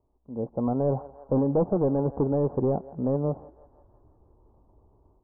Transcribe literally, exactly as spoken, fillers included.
de esta manera. El inverso de menos tres medios sería menos